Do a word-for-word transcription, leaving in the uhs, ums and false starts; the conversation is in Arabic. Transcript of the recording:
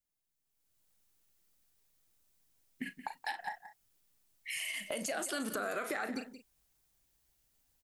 انت اصلا بتعرفي عندك